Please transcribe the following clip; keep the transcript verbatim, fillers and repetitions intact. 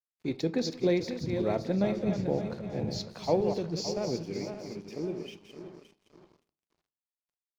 He took his plate, grabbed a knife and fork, and scowled at the savagery on the television.